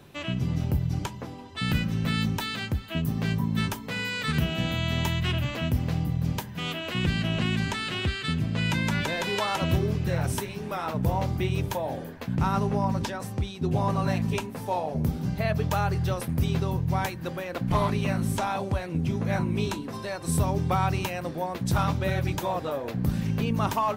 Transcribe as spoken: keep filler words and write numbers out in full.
I sing my won't be fall. I don't wanna just be the one lacking fall. Everybody just need to ride the way the party inside when you and me. There's somebody and one time baby gotta. In my heart